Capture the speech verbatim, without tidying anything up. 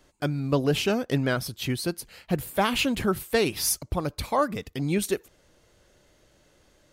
A militia in Massachusetts had fashioned her face upon a target and used it